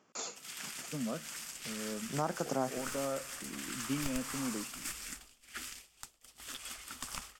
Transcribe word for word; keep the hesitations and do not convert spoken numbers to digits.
kısım var. Ee, Narco Drive. Orada din yönetimiyle işte